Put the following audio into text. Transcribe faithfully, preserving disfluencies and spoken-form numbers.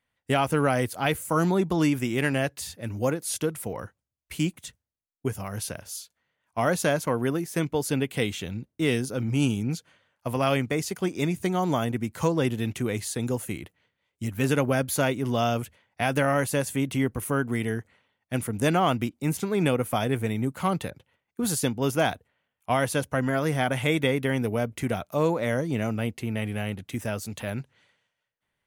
The author writes, I firmly believe the internet and what it stood for peaked with R S S. R S S, or really simple syndication, is a means of allowing basically anything online to be collated into a single feed. You'd visit a website you loved, add their R S S feed to your preferred reader, and from then on be instantly notified of any new content. It was as simple as that. R S S primarily had a heyday during the Web two point oh era, you know, nineteen ninety-nine to two thousand ten.